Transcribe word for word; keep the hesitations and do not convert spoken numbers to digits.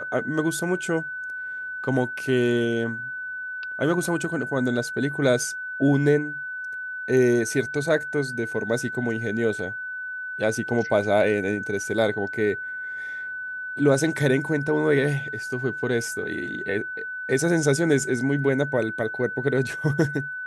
a- me gusta mucho como que... A mí me gusta mucho cuando, cuando en las películas unen eh, ciertos actos de forma así como ingeniosa. Y así como pasa en, en Interestelar, como que lo hacen caer en cuenta uno de "Eh, esto fue por esto". Y eh, eh, esa sensación es, es muy buena para el cuerpo, creo yo.